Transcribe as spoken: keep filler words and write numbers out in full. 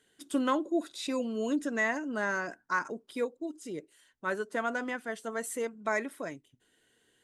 Tu não curtiu muito, né, na, a- o que eu curti, mas o tema da minha festa vai ser baile funk.